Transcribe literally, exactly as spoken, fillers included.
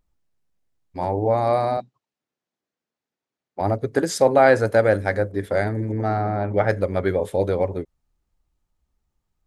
ما هو ما انا كنت لسه والله عايز اتابع الحاجات دي، فاهم؟ ما الواحد لما بيبقى فاضي برضه.